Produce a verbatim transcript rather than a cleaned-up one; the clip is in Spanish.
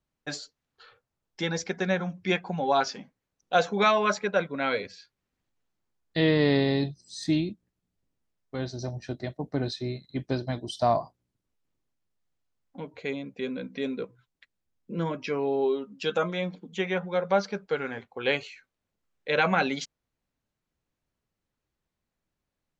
Es, tienes que tener un pie como base. ¿Has jugado básquet alguna vez? Eh, sí, pues hace mucho tiempo, pero sí, y pues me gustaba. Ok, entiendo, entiendo. No, yo, yo también ju- llegué a jugar básquet, pero en el colegio. Era malísimo.